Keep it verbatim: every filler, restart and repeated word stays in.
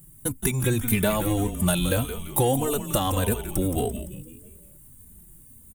തിങ്കൾ കിടാവോ നല്ല കോമളത്താമര പൂവോ.